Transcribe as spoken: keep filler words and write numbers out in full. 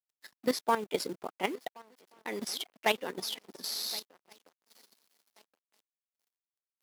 This point is important. Understand, try to understand this.